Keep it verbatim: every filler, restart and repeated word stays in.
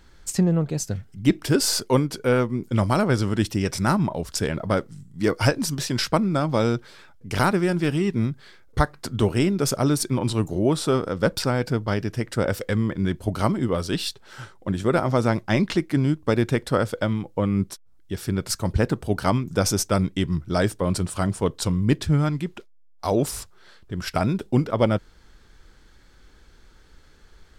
Gästinnen und Gäste. Gibt es und ähm, normalerweise würde ich dir jetzt Namen aufzählen, aber wir halten es ein bisschen spannender, weil gerade während wir reden, packt Doreen das alles in unsere große Webseite bei Detektor F M in die Programmübersicht und ich würde einfach sagen, ein Klick genügt bei Detektor F M und ihr findet das komplette Programm, das es dann eben live bei uns in Frankfurt zum Mithören gibt, auf dem Stand und aber natürlich